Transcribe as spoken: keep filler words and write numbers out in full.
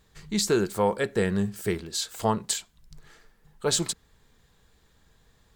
i stedet for at danne fælles front. Resultat